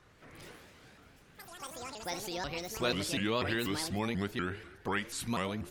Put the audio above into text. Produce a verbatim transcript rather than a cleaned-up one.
Glad to see you all here this morning with your bright, smiling